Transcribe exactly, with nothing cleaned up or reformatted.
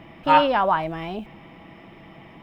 พี่อย่าไหวไหม